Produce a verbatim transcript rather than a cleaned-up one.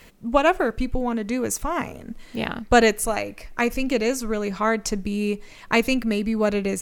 whatever people want to do is fine. Yeah. But it's like, I think it is really hard to be, I think maybe what it is